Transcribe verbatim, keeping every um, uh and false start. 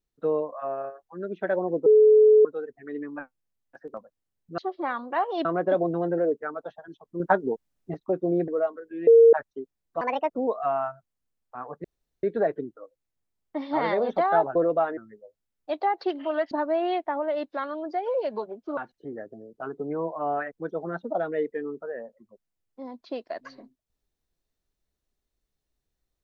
তো আহ অন্য কিছু একটা কোনো করতে হবে, তোদের ফ্যামিলি মেম্বার হবে। আচ্ছা হ্যাঁ, আমরা এই আমরা যারা বন্ধু বান্ধব রয়েছে আমরা তো সেখানে সবসময় থাকবো, বিশেষ করে তুমি বলো আমরা দুজনে থাকছি, তো আমাদেরকে একটু আহ আহ, অতিরিক্ত দায়িত্ব নিতে হবে। তাহলে হ্যাঁ, দেখবে এটা সবটা ভালো করবো বা আমি হয়ে যাবো। এটা ঠিক বলেছ ভাবে। তাহলে এই প্ল্যান অনুযায়ী এগোবো, কি বল? আচ্ছা ঠিক আছে, তাহলে তুমিও আহ একবার যখন আসো তাহলে আমরা এই প্ল্যান অনুসারে এগোবো। হ্যাঁ ঠিক আছে।